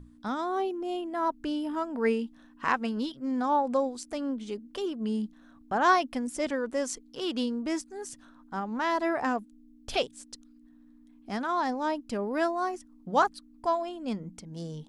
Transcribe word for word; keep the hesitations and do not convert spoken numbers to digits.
I may not be hungry, having eaten all those things you gave me, but I consider this eating business a matter of taste, and I like to realize what's going into me.